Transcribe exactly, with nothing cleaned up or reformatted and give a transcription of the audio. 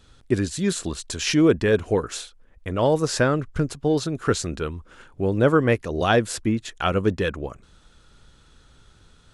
It is useless to shoe a dead horse, and all the sound principles in Christendom will never make a live speech out of a dead one.